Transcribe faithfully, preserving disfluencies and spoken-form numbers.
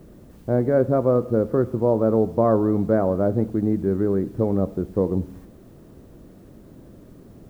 Uh, guys, how about, uh, first of all, that old barroom ballad? I think we need to really tone up this program.